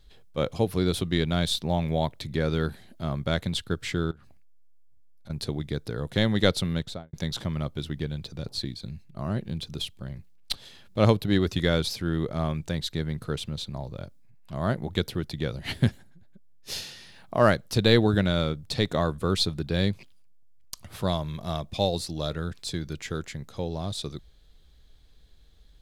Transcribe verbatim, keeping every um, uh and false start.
But hopefully this will be a nice long walk together um, back in Scripture until we get there, okay? And we got some exciting things coming up as we get into that season, all right, into the spring. But I hope to be with you guys through um, Thanksgiving, Christmas, and all that. All right, we'll get through it together. All right, today we're going to take our verse of the day from uh, Paul's letter to the church in Colossae. So the